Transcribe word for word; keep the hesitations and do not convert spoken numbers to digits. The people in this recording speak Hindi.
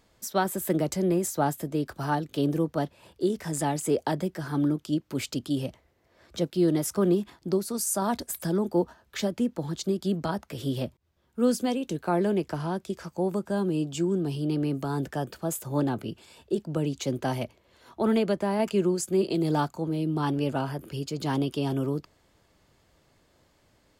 स्वास्थ्य संगठन ने स्वास्थ्य देखभाल केंद्रों पर एक हजार से अधिक हमलों की पुष्टि की है, जबकि यूनेस्को ने दो सौ साठ स्थलों को क्षति पहुंचने की बात कही है। रोजमेरी डिकार्लो ने कहा कि खकोवका में जून महीने में बांध का ध्वस्त होना भी एक बड़ी चिंता है। उन्होंने बताया कि रूस ने इन इलाकों में मानवीय राहत भेजे जाने के अनुरोध